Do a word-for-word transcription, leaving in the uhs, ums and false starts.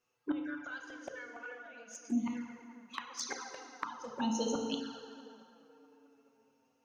Microplastics in our waterways can have catastrophic consequences on the